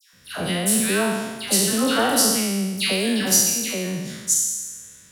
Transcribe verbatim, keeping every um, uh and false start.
Og den anden hører, kan du nu gøre det sådan en bane, der